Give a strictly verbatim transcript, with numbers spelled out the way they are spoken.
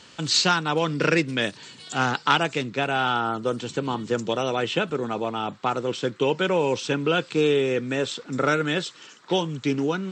avançant a bon ritme, eh, ara que encara doncs, estem en temporada baixa per una bona part del sector, però sembla que més res més continuen